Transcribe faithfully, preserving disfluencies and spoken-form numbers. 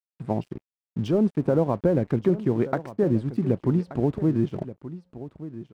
venger. John fait alors appel à quelqu'un qui aurait accès à des outils de la police pour retrouver des gens.